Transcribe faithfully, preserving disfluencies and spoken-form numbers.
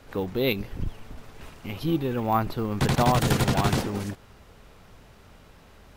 go big. And he didn't want to, and Vidal didn't want to, and